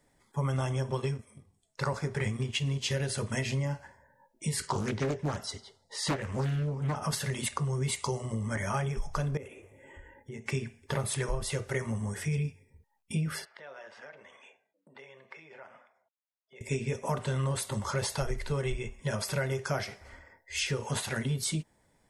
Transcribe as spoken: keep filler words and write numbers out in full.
Поминання були трохи пригнічені через обмеження із ковід дев'ятнадцять з церемонією на австралійському військовому меморіалі у Канбері, який транслювався в прямому ефірі і в телезверненні Дейн Кейгран, який є орденоносцем Хреста Вікторії для Австралії, каже, що австралійці